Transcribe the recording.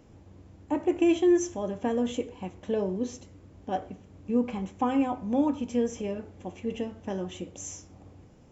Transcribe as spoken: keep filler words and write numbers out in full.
applications for the fellowship have closed but you can find out more details here for future fellowships